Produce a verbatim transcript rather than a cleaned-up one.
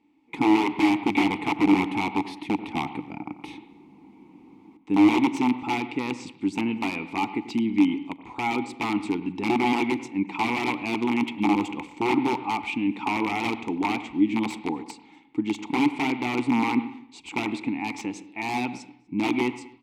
Come right back, we got a couple more topics to talk about. The Nuggets Incorporated podcast is presented by Avaca T V, a proud sponsor of the Denver Nuggets and Colorado Avalanche, and the most affordable option in Colorado to watch regional sports. For just twenty-five dollars a month, subscribers can access Avs, Nuggets,